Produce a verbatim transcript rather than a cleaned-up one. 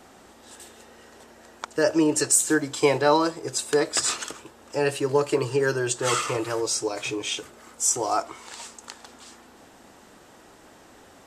That means it's thirty candela, it's fixed, and if you look in here, there's no candela selection sh slot.